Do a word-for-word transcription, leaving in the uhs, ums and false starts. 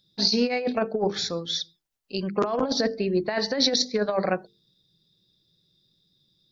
Energia i recursos: inclou les activitats de gestió dels recursos.